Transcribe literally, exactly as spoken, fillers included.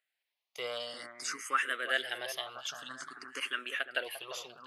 تشوف واحدة بدلها مثلا، تشوف اللي انت كنت بتحلم بيه حتى لو فلوسه